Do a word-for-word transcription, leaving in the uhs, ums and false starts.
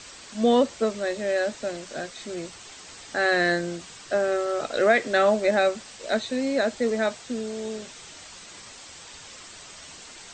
most of Nigeria songs actually. And uh, right now we have actually I say we have two